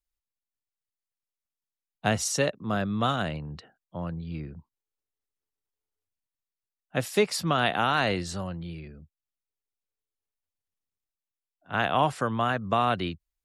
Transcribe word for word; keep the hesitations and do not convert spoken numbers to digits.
I set my mind on you. I fix my eyes on you. I offer my body